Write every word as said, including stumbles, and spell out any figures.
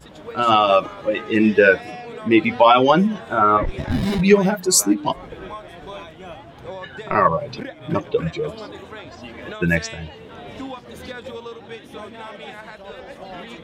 uh, and uh, maybe buy one. Uh, maybe you'll have to sleep on it. All right, enough dumb jokes. The next time.